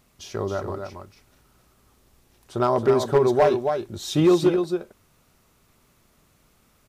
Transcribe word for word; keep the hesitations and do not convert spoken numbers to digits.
show that, show much. that much. So now so a base coat of white, white seals, seals it. it.